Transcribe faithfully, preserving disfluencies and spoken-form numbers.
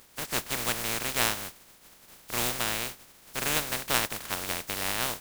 รู้สึกถึงวันนี้หรือยังรู้ไหมเรื่องนั้นกลายเป็นข่าวใหญ่ไปแล้ว